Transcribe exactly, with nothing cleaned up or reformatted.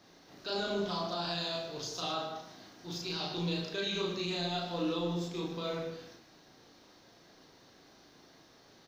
कदम उठाता है और साथ उसके हाथों में हथकड़ी होती है और लोग उसके ऊपर